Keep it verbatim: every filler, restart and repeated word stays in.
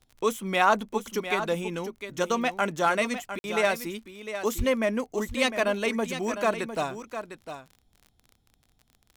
ਉਸ ਮਿਆਦ ਪੁੱਗ ਚੁੱਕੇ ਦਹੀਂ ਨੂੰ ਜਦੋਂ ਮੈਂ ਅਣਜਾਣੇ ਵਿੱਚ ਪੀ ਲਿਆ ਸੀ, ਉਸ ਨੇ ਮੈਨੂੰ ਉਲਟੀਆਂ ਕਰਨ ਲਈ ਮਜਬੂਰ ਕਰ ਦਿੱਤਾ।